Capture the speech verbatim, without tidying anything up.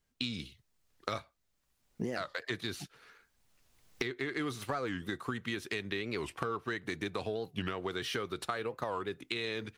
E. Uh, yeah. Uh, it just, it, it, it was probably the creepiest ending. It was perfect. They did the whole, you know, where they showed the title card at the end.